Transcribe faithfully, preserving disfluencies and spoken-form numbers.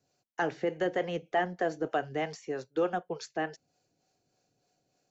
El fet de tenir tantes dependències dóna constància